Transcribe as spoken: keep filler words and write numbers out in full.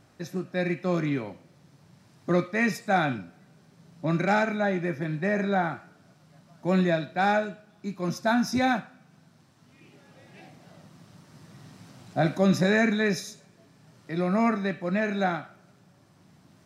su territorio, protestan honrarla y defenderla con lealtad y constancia. Al concederles el honor de ponerla